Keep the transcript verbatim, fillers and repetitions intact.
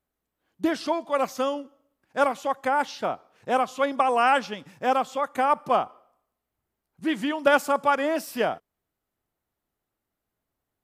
Deixou o coração, era só caixa, era só embalagem, era só capa. Viviam dessa aparência.